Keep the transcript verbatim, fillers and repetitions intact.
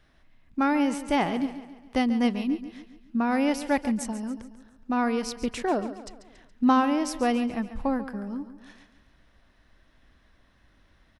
Marius dead, then living, Marius reconciled, Marius betrothed, Marius wedding a poor girl,